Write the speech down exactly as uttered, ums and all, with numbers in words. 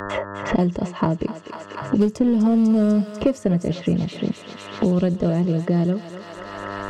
سألت أصحابي وقلت لهم كيف سنة عشرين عشرين، وردوا علي وقالوا